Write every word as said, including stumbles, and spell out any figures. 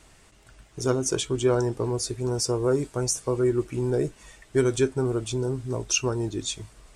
Zaleca się udzielanie pomocy finansowej, państwowej lub innej, wielodzietnym rodzinom na utrzymanie dzieci.